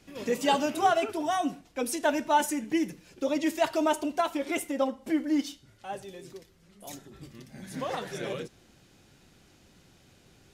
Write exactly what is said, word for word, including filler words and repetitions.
T'es fier de toi avec ton round? Comme si t'avais pas assez de bide. T'aurais dû faire comme Aston Taf et rester dans le public. Vas-y, let's go. C'est pas grave, c'est vrai.